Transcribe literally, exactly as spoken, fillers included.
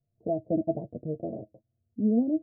to ask them about the paperwork. You want to